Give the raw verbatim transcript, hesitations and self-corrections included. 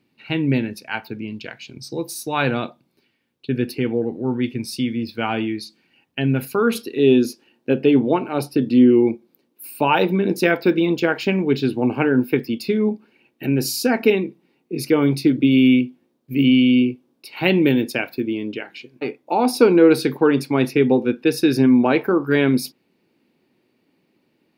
ten minutes after the injection. So let's slide up to the table where we can see these values. And the first is that they want us to do five minutes after the injection, which is one hundred fifty-two. And the second is going to be the ten minutes after the injection. I also notice, according to my table, that this is in micrograms